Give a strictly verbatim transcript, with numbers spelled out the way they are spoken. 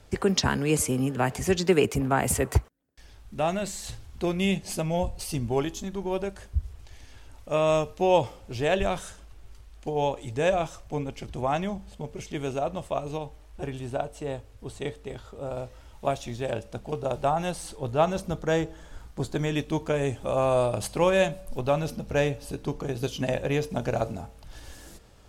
končan v jeseni dva tisoč devetindvajset. Danes to ni samo simbolični dogodek. Po željah, po idejah, po načrtovanju smo prišli v zadnjo fazo realizacije vseh teh vaših želj. Tako da danes, od danes naprej boste imeli tukaj stroje, od danes naprej se tukaj začne resna gradnja.